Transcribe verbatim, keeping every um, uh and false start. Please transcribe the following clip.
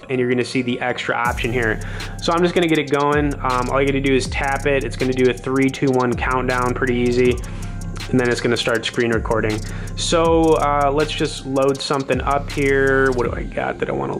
and you're gonna see the extra option here. So I'm just gonna get it going. Um, all you gotta do is tap it. It's gonna do a three, two, one countdown, pretty easy. And then it's gonna start screen recording. So uh, let's just load something up here. What do I got that I wanna